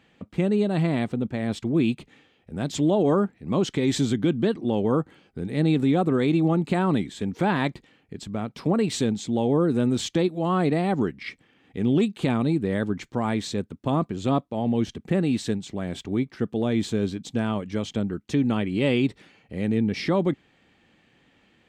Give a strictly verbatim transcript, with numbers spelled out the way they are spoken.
a penny and a half in the past week, and that's lower, in most cases a good bit lower, than any of the other eighty-one counties. In fact, it's about twenty cents lower than the statewide average. In Lee County, the average price at the pump is up almost a penny since last week. triple A says it's now at just under two ninety-eight, and in Neshoba,